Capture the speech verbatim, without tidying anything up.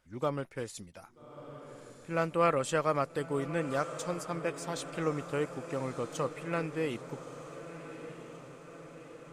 유감을 표했습니다. 핀란드와 러시아가 맞대고 있는 약 천삼백사십 킬로미터의 국경을 거쳐 핀란드에 입국